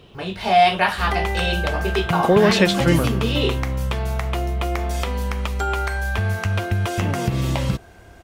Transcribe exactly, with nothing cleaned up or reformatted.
ไม่แพงราคากันเองเดี๋ยวเราไปติดต่อให้ซินดี้